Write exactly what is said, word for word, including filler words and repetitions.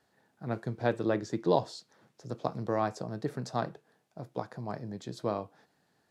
And I've compared the Legacy Gloss to the Platinum Baryta on a different type of black and white image as well.